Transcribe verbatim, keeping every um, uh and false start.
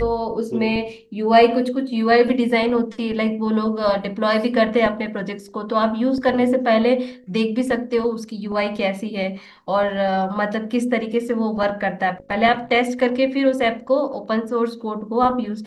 तो उसमें यूआई कुछ कुछ यूआई भी डिजाइन होती है, लाइक वो लोग डिप्लॉय भी करते हैं अपने प्रोजेक्ट्स को, तो आप यूज करने से पहले देख भी सकते हो उसकी यूआई कैसी है और अ, मतलब किस तरीके से वो वर्क करता है। पहले आप टेस्ट करके फिर उस ऐप को, ओपन सोर्स कोड को आप यूज